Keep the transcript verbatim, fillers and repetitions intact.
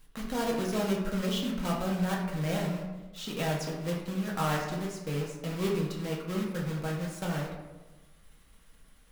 I thought it was only permission, Papa, not command, she answered, lifting her eyes to his face and moving to make room for him by his side.